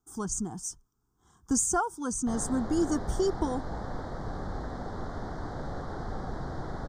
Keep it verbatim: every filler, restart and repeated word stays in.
selflessness. The selflessness would be the people